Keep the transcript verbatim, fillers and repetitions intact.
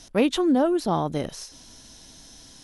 Rachel knows all this.